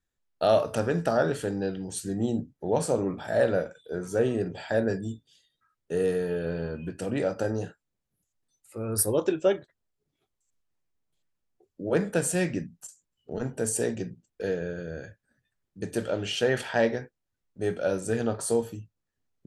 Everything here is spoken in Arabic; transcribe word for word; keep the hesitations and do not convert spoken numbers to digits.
اه، طب انت عارف ان المسلمين وصلوا لحالة زي الحالة دي آه بطريقة تانية؟ في صلاة الفجر. وانت ساجد، وانت ساجد آه بتبقى مش شايف حاجة، بيبقى ذهنك صافي،